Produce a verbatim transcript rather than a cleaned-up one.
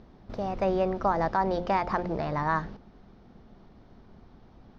แกใจเย็นก่อนแล้วตอนนี้แกทำถึงไหนแล้วล่ะ